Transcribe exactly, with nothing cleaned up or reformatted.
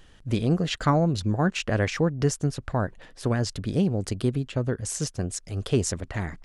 The English columns marched at a short distance apart so as to be able to give each other assistance in case of attack.